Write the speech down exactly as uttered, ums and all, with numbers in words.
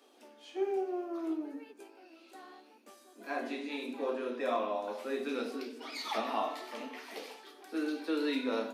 你看接近一过就掉了，所以这个是很好，很，这是就是一个